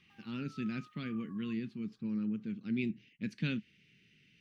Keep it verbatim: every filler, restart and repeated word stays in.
Honestly, that's probably what really is what's going on with the I mean, it's kind of